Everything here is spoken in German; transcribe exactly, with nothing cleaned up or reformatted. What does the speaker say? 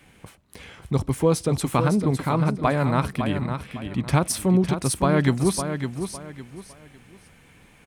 Noch bevor es dann zur Verhandlung kam, hat Bayer nachgegeben. Die Taz vermutet, dass Bayer gewusst